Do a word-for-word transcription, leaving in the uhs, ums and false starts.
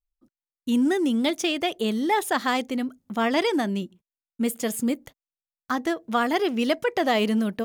ഇന്ന് നിങ്ങൾ ചെയ്ത എല്ലാ സഹായത്തിനും വളരെ നന്ദി, മിസ്റ്റർ സ്മിത്ത്. അത് വളരെ വിലപ്പെട്ടതായിരുന്നുട്ടോ.